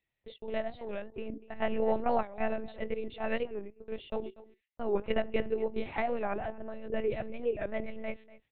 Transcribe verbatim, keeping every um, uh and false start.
ولا سؤالتين الأهل ومروع وأنا مش قادر مش على رجله بيقول الشغل هو كده بجد وبيحاول على قد ما يقدر يأمن لي الأمان الناس